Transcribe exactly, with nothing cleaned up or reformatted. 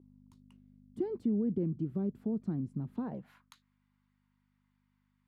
twenty wey dem divide four times na five.